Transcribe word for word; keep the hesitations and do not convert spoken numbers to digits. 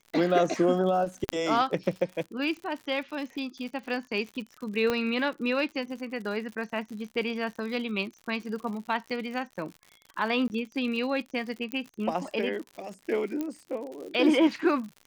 Fui na sua, me lasquei. Ó, Louis Pasteur foi um cientista francês que descobriu em mil oitocentos e sessenta e dois o processo de esterilização de alimentos, conhecido como pasteurização. Além disso, em mil oitocentos e oitenta e cinco... Pasteur, ele... Pasteurização. Ele, descob...